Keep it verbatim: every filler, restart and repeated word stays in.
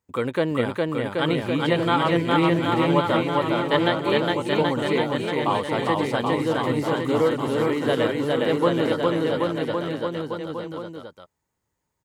गणकन्या आनी ही जेन्ना आमी वता तेन्ना एक म्हणजे पावसाच्या दिसांनी जर गरज उसळ्ळी जाल्यार तें बंद जाता